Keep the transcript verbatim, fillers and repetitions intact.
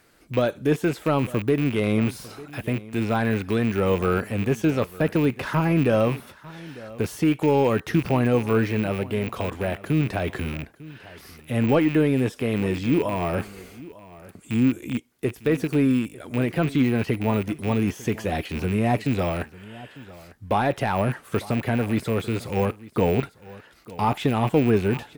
But this is from Forbidden Games, I think designer's Glenn Drover, and this is effectively kind of the sequel or two point oh version of a game called Raccoon Tycoon. And what you're doing in this game is you are, you, you it's basically, when it comes to you, you're going to take one of the, one of these six actions, and the actions are buy a tower for some kind of resources or gold, auction off a wizard